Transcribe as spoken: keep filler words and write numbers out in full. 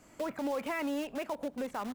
อุ้ยขโมยแค่นี้ไม่เข้าคุกด้วยซ้ำ